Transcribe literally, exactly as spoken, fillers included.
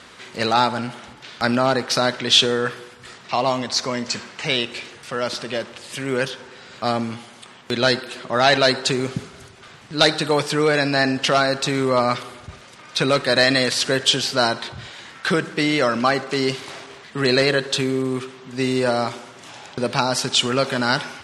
eleven. I'm not exactly sure how long it's going to take for us to get through it. Um, we'd like, or I'd like to, like to go through it and then try to uh, to look at any scriptures that could be or might be related to the uh, the passage we're looking at.